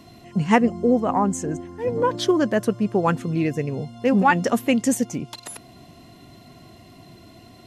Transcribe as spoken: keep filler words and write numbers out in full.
and having all the answers. I'm not sure that that's what people want from leaders anymore. They mm-hmm. want authenticity.